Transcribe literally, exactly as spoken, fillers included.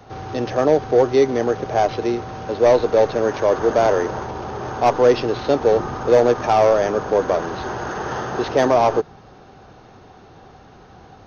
internal four gig memory capacity, as well as a built-in rechargeable battery. Operation is simple with only power and record buttons. This camera offers